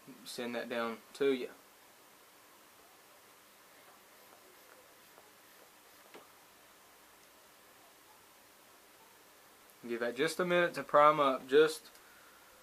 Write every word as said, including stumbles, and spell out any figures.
send that down to you. Give that just a minute to prime up, just